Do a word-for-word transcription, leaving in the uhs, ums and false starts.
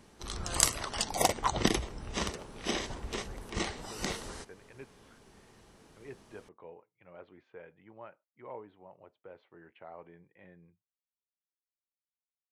And it's, I mean, it's difficult, you know, as we said, you want, you always want what's best for your child. And, and